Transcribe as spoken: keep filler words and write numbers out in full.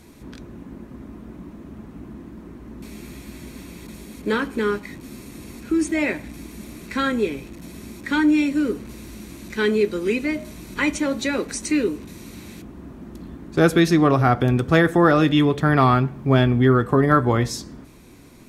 Knock, knock. Who's there? Kanye. Kanye who? Kanye believe it? I tell jokes too. So that's basically what will happen. The player four L E D will turn on when we're recording our voice.